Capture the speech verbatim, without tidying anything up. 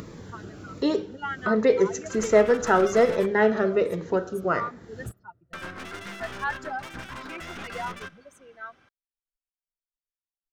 eight hundred sixty-seven thousand nine hundred forty-one.